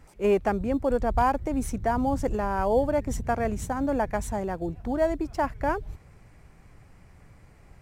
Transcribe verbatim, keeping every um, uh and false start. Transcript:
Eh, también, por otra parte, visitamos la obra que se está realizando en la Casa de la Cultura de Pichasca,